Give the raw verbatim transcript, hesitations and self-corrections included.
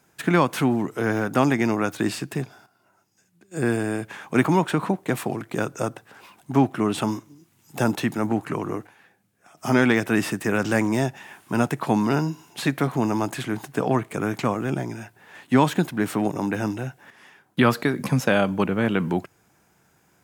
skulle jag tro, de ligger nog rätt risigt till. Och det kommer också att chocka folk att, att boklådor som den typen av boklådor, han har ju legat risigt till rätt länge, men att det kommer en situation där man till slut inte orkar eller klarar det längre. Jag skulle inte bli förvånad om det händer. Jag ska, kan säga både vad gäller bok